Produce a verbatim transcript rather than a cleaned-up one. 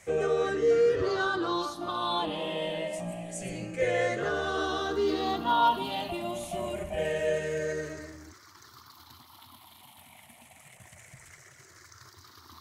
Lo libre a los mares, sin que nadie, nadie te usurpe.